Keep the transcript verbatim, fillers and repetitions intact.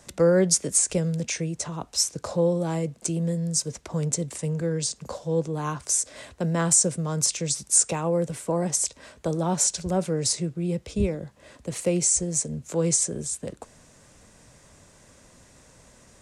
The birds that skim the treetops, the coal-eyed demons with pointed fingers and cold laughs, the massive monsters that scour the forest, the lost lovers who reappear, the faces and voices that